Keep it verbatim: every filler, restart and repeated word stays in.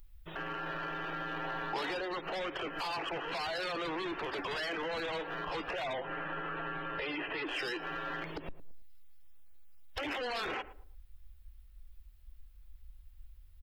We're getting reports of possible fire on the roof of the Grand Royal Hotel, eighty-state Street. ten four.